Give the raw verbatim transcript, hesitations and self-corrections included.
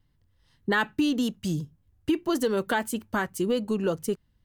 Na P D P, People's Democratic Party wey Goodluck take